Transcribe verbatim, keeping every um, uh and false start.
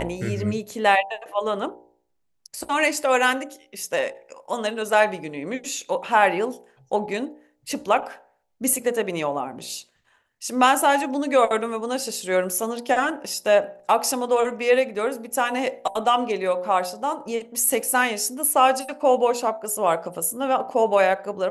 Hani Hı hı. yirmi ikilerde falanım. Sonra işte öğrendik, işte onların özel bir günüymüş. O, her yıl o gün çıplak bisiklete biniyorlarmış. Şimdi ben sadece bunu gördüm ve buna şaşırıyorum. Sanırken işte akşama doğru bir yere gidiyoruz. Bir tane adam geliyor karşıdan. yetmiş seksen yaşında, sadece kovboy şapkası var kafasında ve kovboy ayakkabıları